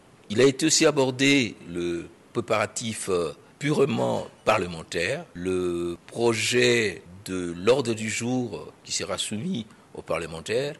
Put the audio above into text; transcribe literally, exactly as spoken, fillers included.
Il a été aussi abordé le préparatif purement parlementaire, le projet de l'ordre du jour qui sera soumis aux parlementaires